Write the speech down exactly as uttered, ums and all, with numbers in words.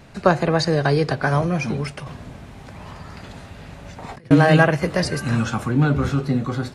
Se puede hacer base de galleta, cada uno a su gusto. Pero la de la receta es esta. En los aforismos del profesor tiene cosas